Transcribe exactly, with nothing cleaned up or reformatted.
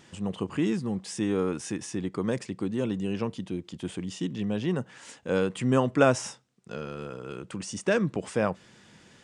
une entreprise, donc c'est euh, c'est, c'est les comex, les codires, les dirigeants qui te, qui te sollicitent, j'imagine. Euh, tu mets en place euh, tout le système pour faire